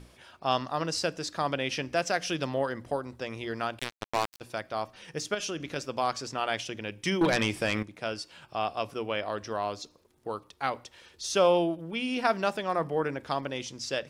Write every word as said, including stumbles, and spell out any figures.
Um, I'm going to set this combination. That's actually the more important thing here, not getting the box effect off, especially because the box is not actually going to do anything because uh, of the way our draws worked out. So we have nothing on our board in a combination set